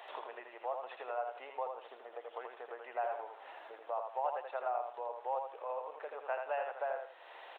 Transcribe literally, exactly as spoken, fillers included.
इसको मिलने के लिए बहुत मुश्किल आ रहा, टीम बहुत मुश्किल मिल सके, बड़ी स्टेबिलिटी लाया वो, बहुत अच्छा लगा, बहुत उनका जो फैसला है रहता है